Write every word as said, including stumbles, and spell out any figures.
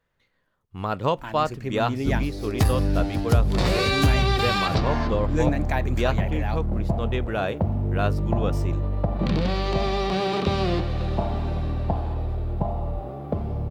মাধৱ পাঠ ব্যাসযোগী চৰিতত দাবী কৰা হৈছে যে মাধৱ দৰ্শক ব্যাসতীৰ্থ কৃষ্ণদেৱ ৰায় ৰাজগুৰু আছিল।